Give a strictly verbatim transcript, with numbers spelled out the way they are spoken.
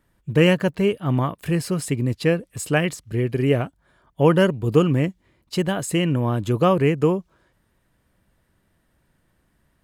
ᱫᱟᱭᱟ ᱠᱟᱛᱮ ᱟᱢᱟᱜ ᱯᱷᱨᱮᱥᱳ ᱥᱤᱜᱱᱮᱪᱟᱨ ᱥᱞᱟᱭᱤᱥᱰ ᱵᱨᱮᱰ ᱨᱮᱭᱟᱜ ᱚᱨᱰᱟᱨ ᱵᱚᱫᱚᱞ ᱢᱮ ᱪᱮᱫᱟᱜ ᱥᱮ ᱱᱚᱣᱟ ᱡᱚᱜᱟᱣ ᱨᱮ ᱫᱚ